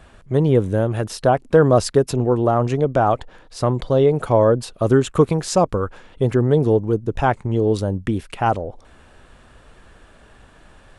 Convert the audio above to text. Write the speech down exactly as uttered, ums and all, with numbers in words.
Many of them had stacked their muskets and were lounging about, some playing cards, others cooking supper, intermingled with the pack mules and beef cattle.